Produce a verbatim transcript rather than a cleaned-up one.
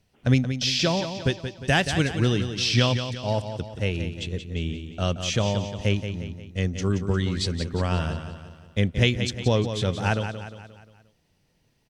I mean, I mean, Sean, but, but that's when it really jumped off the page at me of Sean Payton and Drew Brees and the grind. And Payton's quotes of, I don't,